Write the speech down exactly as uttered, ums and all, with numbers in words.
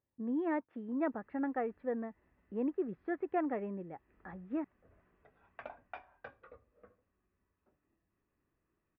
നീ ആ ചീഞ്ഞ ഭക്ഷണം കഴിച്ചുവെന്ന് എനിക്ക് വിശ്വസിക്കാൻ കഴിയുന്നില്ല. അയ്യ.